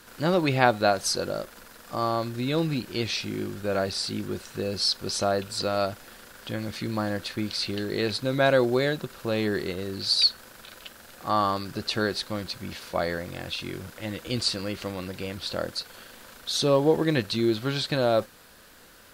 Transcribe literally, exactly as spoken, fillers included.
now that we have that set up, um, the only issue that I see with this, besides uh, doing a few minor tweaks here, is no matter where the player is, um, the turret's going to be firing at you, and instantly from when the game starts. So what we're going to do is we're just going to